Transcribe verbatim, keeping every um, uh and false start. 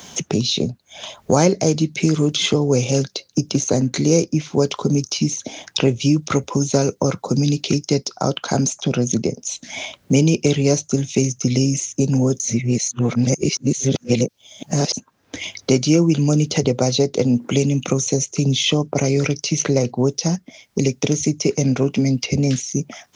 participation. While I D P roadshows were held, it is unclear if ward committees review proposal or communicated outcomes to residents. Many areas still face delays in ward service. The D A will monitor the budget and planning process to ensure priorities like water, electricity, and road maintenance